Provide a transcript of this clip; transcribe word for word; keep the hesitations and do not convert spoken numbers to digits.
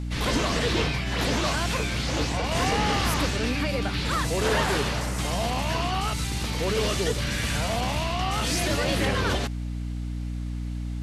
懐に入ればこれはどうだ。これはどうだ。